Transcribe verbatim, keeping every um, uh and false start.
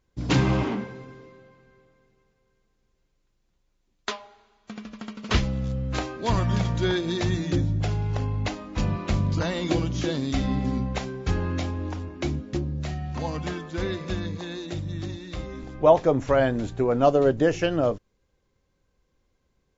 One of these days, things ain't gonna change. One of these days. Welcome, friends, to another edition of